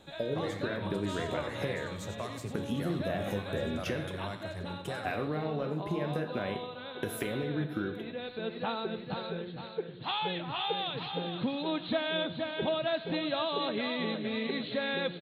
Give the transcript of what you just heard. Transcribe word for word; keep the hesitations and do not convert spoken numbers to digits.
almost grabbed Billy Ray by the hair, but even that had been gentle. At around eleven p m that night, the family regrouped